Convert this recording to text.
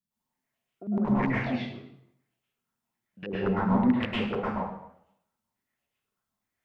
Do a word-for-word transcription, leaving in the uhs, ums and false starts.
Un ejercicio de la mamá que